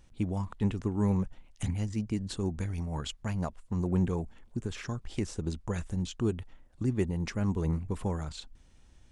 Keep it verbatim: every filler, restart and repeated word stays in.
He walked into the room, and as he did so Barrymore sprang up from the window with a sharp hiss of his breath and stood, livid and trembling, before us.